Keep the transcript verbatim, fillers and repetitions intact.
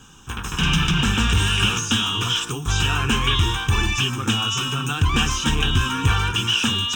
Сказала, что вся рыбу хоть разом да на сено.